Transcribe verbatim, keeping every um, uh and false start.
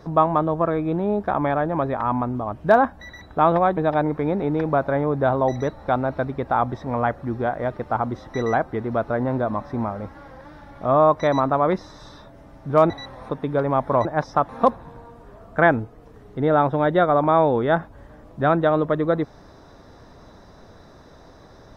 Bang manuver kayak gini kameranya masih aman banget. Udah lah, langsung aja. Misalkan kepingin ini baterainya udah low bed karena tadi kita habis nge-live juga ya, kita habis fill lab jadi baterainya nggak maksimal nih. Oke, mantap habis. Drone seratus tiga puluh lima Pro S satu, hop, keren. Ini langsung aja kalau mau ya. Jangan jangan lupa juga di